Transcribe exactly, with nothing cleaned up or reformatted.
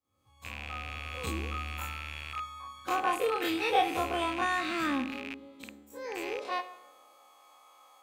Kau pasti membelinya dari toko yang mahal.